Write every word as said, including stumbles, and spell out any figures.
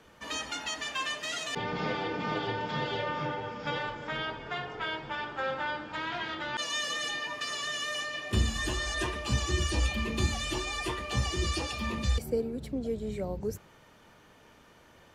Terceiro e último dia de jogos.